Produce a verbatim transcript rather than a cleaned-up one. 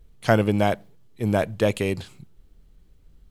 kind of in that in that decade.